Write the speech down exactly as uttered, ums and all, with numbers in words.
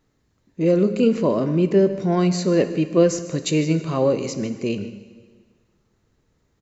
We are looking for a middle point so that people's purchasing power is maintained